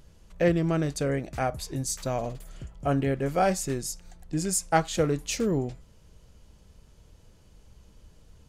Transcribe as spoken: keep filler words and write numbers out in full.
any monitoring apps installed on their devices. This is actually true.